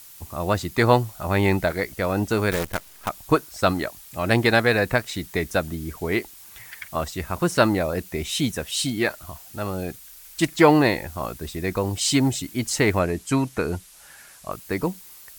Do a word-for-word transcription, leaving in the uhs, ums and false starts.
啊，我是德峰啊，欢迎大家交阮做伙来读学佛三要哦。咱今仔要来读是第十二回哦，是学佛三要的第四十四页哈。那么这种呢，吼、哦，就是咧讲心是一切法的主德哦。就是讲